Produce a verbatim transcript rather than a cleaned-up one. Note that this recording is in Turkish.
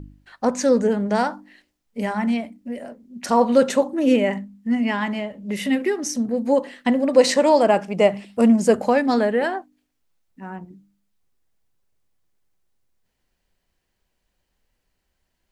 atıldığında yani e, tablo çok mu iyi? Yani düşünebiliyor musun? Bu bu hani bunu başarı olarak bir de önümüze koymaları yani.